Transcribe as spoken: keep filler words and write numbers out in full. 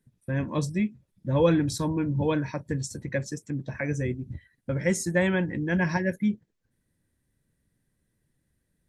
فاهم قصدي؟ ده هو اللي مصمم، هو اللي حط الاستاتيكال سيستم بتاع حاجه زي دي. فبحس دايما ان انا هدفي.